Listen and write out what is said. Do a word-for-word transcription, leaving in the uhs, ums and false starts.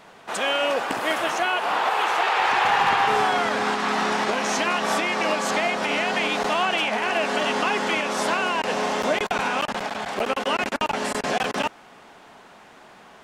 Two, here's the shot. The shot seemed to escape the Emmy. He thought he had it, but it might be a side rebound. But the Blackhawks have done.